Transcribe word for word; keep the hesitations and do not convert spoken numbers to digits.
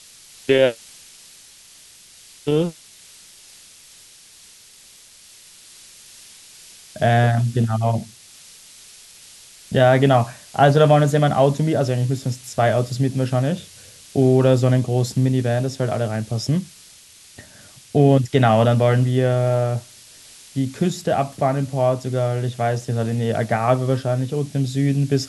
Der Ähm, genau. Ja, genau. Also da wollen wir uns immer ein Auto mieten. Also eigentlich müssen wir uns zwei Autos mieten wahrscheinlich. Oder so einen großen Minivan, dass wir halt alle reinpassen. Und genau, dann wollen wir die Küste abfahren in Portugal. Ich weiß, die hat in die Algarve wahrscheinlich unten im Süden bis